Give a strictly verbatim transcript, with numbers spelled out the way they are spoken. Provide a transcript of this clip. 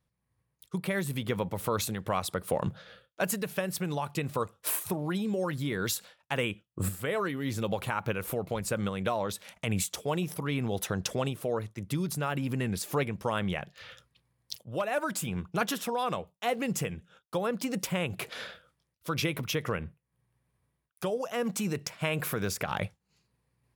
Who cares if you give up a first and your prospect for him? That's a defenseman locked in for three more years at a very reasonable cap hit at four point seven million dollars, and he's twenty-three and will turn twenty-four. The dude's not even in his friggin' prime yet. Whatever team, not just Toronto, Edmonton, go empty the tank for Jakob Chychrun. Go empty the tank for this guy.